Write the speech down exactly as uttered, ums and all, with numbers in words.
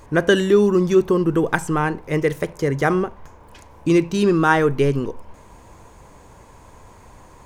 natal lewru jiwtondu dow asman e nder feccere jamma ina tiimi maayo deeƴngo